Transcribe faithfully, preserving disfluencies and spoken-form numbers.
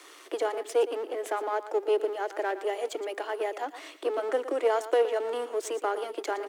की जानिब से इन इल्ज़ामात को बेबुनियाद करार दिया है, जिनमें कहा गया था कि मंगल को रियाज पर यमनी हौसी बागियों की जानिब